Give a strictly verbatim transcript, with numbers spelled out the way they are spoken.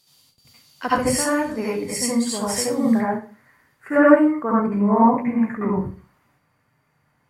A pesar del descenso a segunda, Florin continuó en el club.